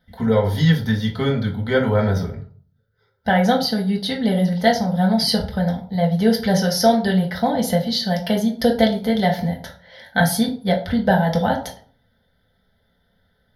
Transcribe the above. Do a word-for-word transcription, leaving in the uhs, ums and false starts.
couleurs vives des icônes de Google ou Amazon. Par exemple, sur YouTube, les résultats sont vraiment surprenants. La vidéo se place au centre de l'écran et s'affiche sur la quasi-totalité de la fenêtre. Ainsi, il n'y a plus de barre à droite,